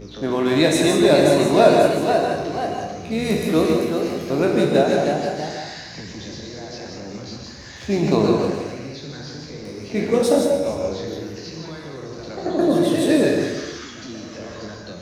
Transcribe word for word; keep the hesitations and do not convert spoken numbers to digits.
Me volvería siempre al mismo lugar. ¿Qué es esto? Lo repita. Cinco veces. ¿Qué cosas? ¿Cómo sucede?